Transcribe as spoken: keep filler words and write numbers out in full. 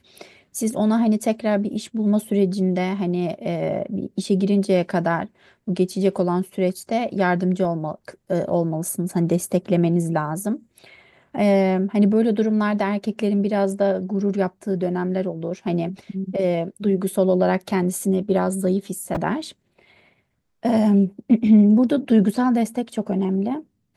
Siz ona hani tekrar bir iş bulma sürecinde hani e, bir işe girinceye kadar bu geçecek olan süreçte yardımcı olma, e, olmalısınız. Hani desteklemeniz lazım. E, hani böyle durumlarda erkeklerin biraz da gurur yaptığı dönemler olur. Hani e, duygusal olarak kendisini biraz zayıf hisseder. E, Burada duygusal destek çok önemli.